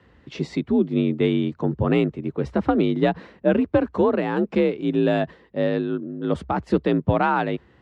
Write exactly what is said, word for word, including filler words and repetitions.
vicissitudini dei componenti di questa famiglia, ripercorre anche il, eh, lo spazio temporale